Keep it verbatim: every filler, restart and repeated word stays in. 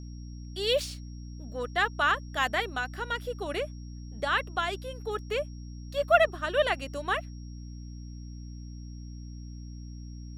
ইস, গোটা পা কাদায় মাখামাখি করে ডার্ট বাইকিং করতে কি করে ভালো লাগে তোমার?